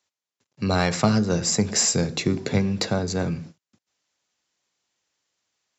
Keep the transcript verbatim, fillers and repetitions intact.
My father thinks to paint them.